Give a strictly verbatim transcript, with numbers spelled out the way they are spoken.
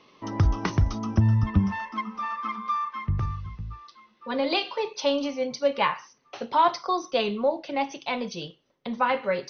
When a liquid changes into a gas, the particles gain more kinetic energy and vibrate